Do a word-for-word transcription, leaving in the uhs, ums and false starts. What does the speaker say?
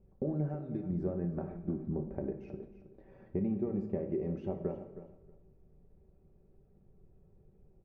اون هم به میزان محدود مطلع شده. یعنی اینطور نیست که اگه امشب رفت